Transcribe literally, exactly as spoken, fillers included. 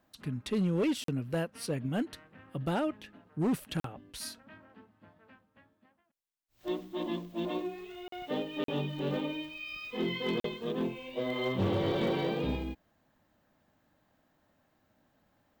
Continuation of that segment about rooftops.